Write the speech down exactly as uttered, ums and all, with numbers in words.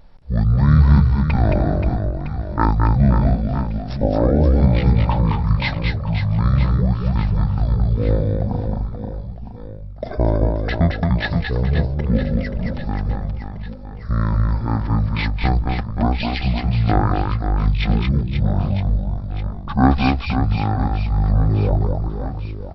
When they hit the town, and looked for all those old creatures remaining within the wall, Carl took his former clothes with him. He, having spent the rest of the night in the woods, dressed in them in the morning.